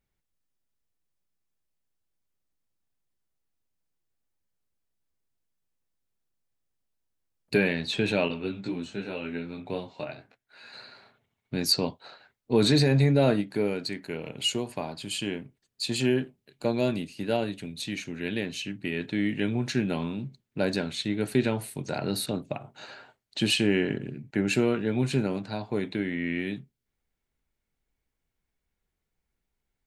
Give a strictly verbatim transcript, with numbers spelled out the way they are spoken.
对，缺少了温度，缺少了人文关怀。没错，我之前听到一个这个说法，就是其实刚刚你提到的一种技术，人脸识别，对于人工智能来讲是一个非常复杂的算法。就是比如说人工智能，它会对于